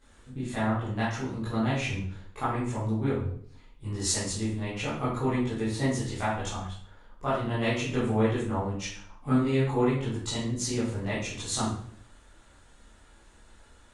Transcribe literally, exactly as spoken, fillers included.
be found a natural inclination coming from the will, in the sensitive nature according to the sensitive appetite, but in a nature devoid of knowledge only according to the tendency of the nature to some.